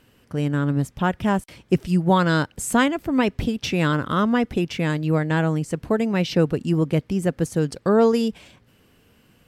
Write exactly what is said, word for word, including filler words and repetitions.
Anonymous podcast. If you want to sign up for my Patreon, on my Patreon, you are not only supporting my show, but you will get these episodes early